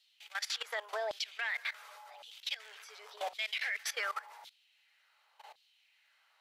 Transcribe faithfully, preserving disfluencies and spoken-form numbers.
While she's unwilling to run, I can kill Mitsurugi and then her too.